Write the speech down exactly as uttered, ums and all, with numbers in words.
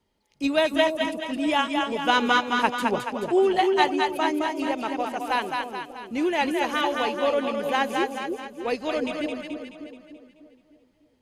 iweze kuchukulia mudhama hatua. Ule alifanya ile makosa sana ni yule alisahau Waiguru ni mzazi, Waiguru ni bibi.